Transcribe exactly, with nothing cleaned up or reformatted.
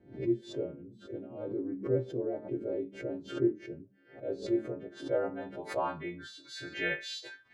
Histones can either repress or activate transcription, as different experimental findings suggest.